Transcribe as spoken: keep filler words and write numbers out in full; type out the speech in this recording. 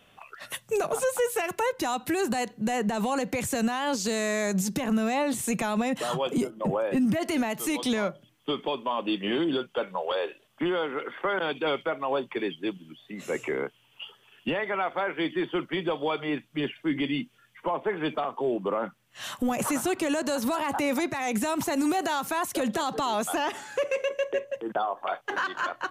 Non, ça, c'est certain. Puis en plus d'être, d'avoir le personnage euh, du Père Noël, c'est quand même ben ouais, le Père Noël. Une belle thématique, tu là. Tu peux pas demander mieux, là, le Père Noël. Puis euh, je fais un, un Père Noël crédible aussi. Fait que, rien qu'à l'affaire, j'ai été surpris de voir mes, mes cheveux gris. Je pensais que j'étais encore brun. Oui, c'est sûr que là, de se voir à T V, par exemple, ça nous met d'en face que le temps passe, hein? C'est d'en face.